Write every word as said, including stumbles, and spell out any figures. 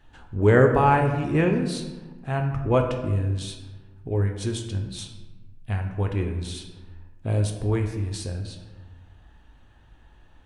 whereby he is and what is, or existence and what is, as Boethius says.